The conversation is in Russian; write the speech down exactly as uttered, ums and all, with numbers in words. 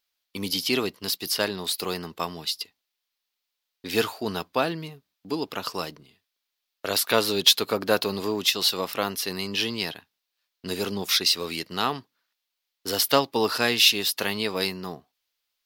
и медитировать на специально устроенном помосте. Вверху на пальме было прохладнее. Рассказывает, что когда-то он выучился во Франции на инженера, но, вернувшись во Вьетнам, застал полыхающую в стране войну.